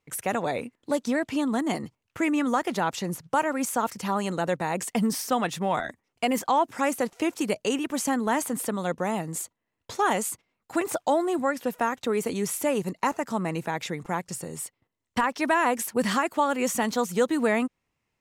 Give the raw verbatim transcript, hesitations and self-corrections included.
getaway, like European linen, premium luggage options, buttery soft Italian leather bags, and so much more. And is all priced at fifty to eighty percent less than similar brands. Plus, Quince only works with factories that use safe and ethical manufacturing practices. Pack your bags with high-quality essentials you'll be wearing.